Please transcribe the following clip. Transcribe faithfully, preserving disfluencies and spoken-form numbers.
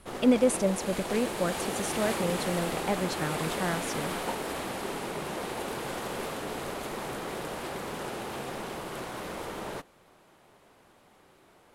In the distance were the three forts whose historic names were known to every child in Charleston.